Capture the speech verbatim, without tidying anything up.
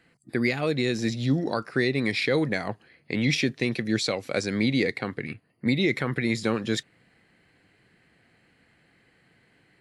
The reality is, is you are creating a show now, and you should think of yourself as a media company. Media companies don't just